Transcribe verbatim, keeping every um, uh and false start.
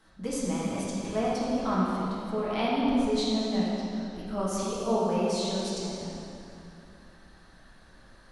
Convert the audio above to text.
This man is declared to be unfit for any position on earth because he always shows temper.